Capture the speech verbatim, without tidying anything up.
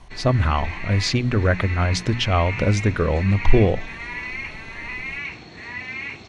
Somehow, I seemed to recognize the child as the girl in the pool.